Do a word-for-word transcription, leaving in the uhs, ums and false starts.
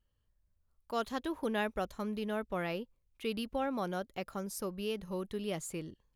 কথাটো শুনাৰ প্ৰথম দিনৰ পৰাই ত্ৰিদীপৰ মনত এখন ছবিয়ে ঢৌ তুলি আছিল